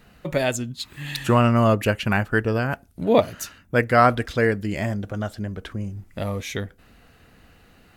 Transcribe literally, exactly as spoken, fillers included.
passage. Do you want to know an objection I've heard to that? What? That God declared the end, but nothing in between. Oh, sure.